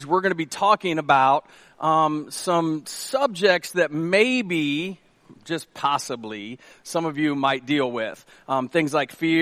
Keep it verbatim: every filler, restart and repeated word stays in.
We're going to be talking about um, some subjects that maybe, just possibly, some of you might deal with. Um, things like fear.